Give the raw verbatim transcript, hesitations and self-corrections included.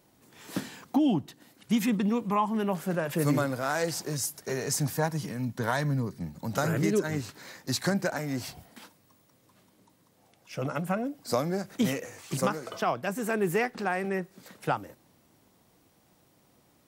Gut. Wie viel Minuten brauchen wir noch für, für, für mein Reis ist, äh, es sind fertig in drei Minuten. Und dann drei geht's Minuten. eigentlich. Ich könnte eigentlich schon anfangen. Sollen wir? Ich, nee, ich sollen mach, wir? Schau, das ist eine sehr kleine Flamme.